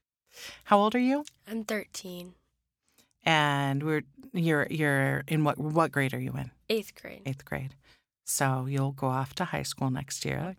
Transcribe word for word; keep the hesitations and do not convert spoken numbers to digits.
How old are you? I'm thirteen. And we're you're you're in what what grade are you in? Eighth grade. Eighth grade. So you'll go off to high school next year.